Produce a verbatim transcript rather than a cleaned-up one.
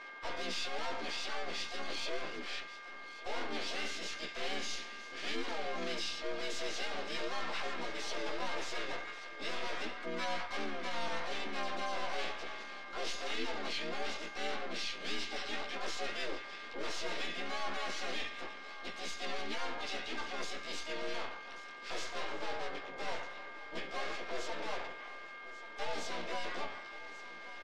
Abençoados são os teus olhos, olhos esses que tens, viram o mensageiro de Allah Muhammad sallallahu alaihi wa sallam, لَوَدِدْنَا أَنَّا رَأَيْنَا مَا رَأَيْتَ. Gostaríamos nós de termos visto aquilo que você viu, وَشَهِدْنَا مَا شَهِدْتَ, e testemunharmos aquilo que você testemunhou. فَاسْتَغْفَرَ بِكْبَارٍ, o Ibope ficou zangado, tão zangado